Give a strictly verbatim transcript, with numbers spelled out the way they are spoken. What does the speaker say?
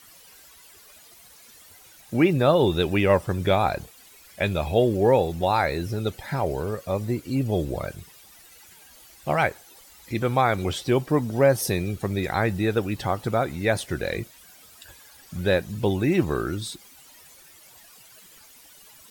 We know that we are from God, and the whole world lies in the power of the evil one. All right, keep in mind, we're still progressing from the idea that we talked about yesterday, that believers